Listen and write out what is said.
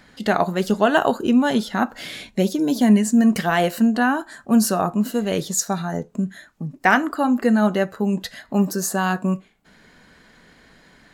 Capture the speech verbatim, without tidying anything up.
da auch, welche Rolle auch immer ich habe, welche Mechanismen greifen da und sorgen für welches Verhalten. Und dann kommt genau der Punkt, um zu sagen,